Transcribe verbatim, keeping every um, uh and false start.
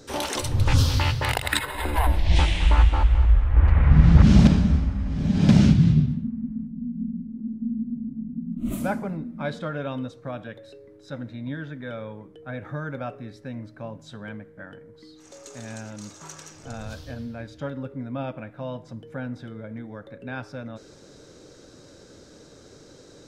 Back when I started on this project seventeen years ago, I had heard about these things called ceramic bearings. And, uh, and I started looking them up, and I called some friends who I knew worked at NASA. And